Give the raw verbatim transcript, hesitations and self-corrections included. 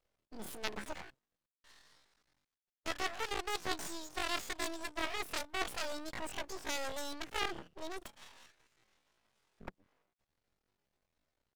Mais c'est n'importe quoi. Donc après, le mec qui utilise lâcher des milliers d'euros, ça boxe, ça est microscopique, les mortels, limite.